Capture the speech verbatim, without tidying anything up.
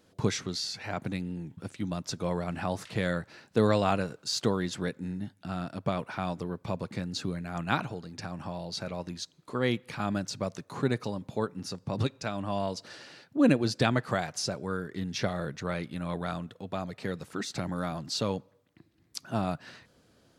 push was happening a few months ago around healthcare, there were a lot of stories written uh, about how the Republicans who are now not holding town halls had all these great comments about the critical importance of public town halls when it was Democrats that were in charge, right? You know, around Obamacare the first time around. So uh,